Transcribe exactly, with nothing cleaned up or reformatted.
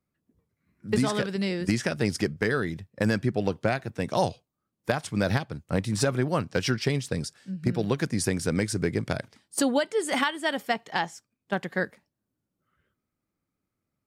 It's all over the news. These kind of things get buried, and then people look back and think, oh, that's when that happened, nineteen seventy-one. That sure changed things. Mm-hmm. People look at these things, that makes a big impact. So what does how does that affect us, Doctor Kirk?